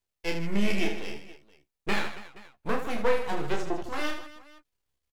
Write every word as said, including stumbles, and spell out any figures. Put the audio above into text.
immediately. Now, monthly rate on the visible plan,